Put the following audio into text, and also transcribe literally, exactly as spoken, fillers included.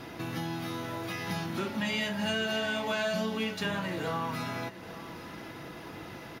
But me and her, well, we've done it all.